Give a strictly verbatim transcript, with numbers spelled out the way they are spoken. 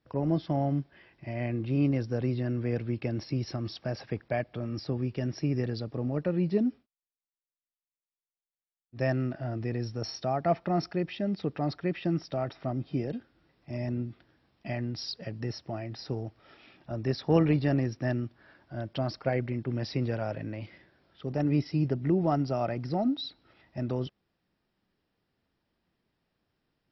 chromosome, and gene is the region where we can see some specific patterns. So we can see there is a promoter region. Then uh, there is the start of transcription. So transcription starts from here and ends at this point. So uh, this whole region is then uh, transcribed into messenger R N A. So then we see the blue ones are exons, and those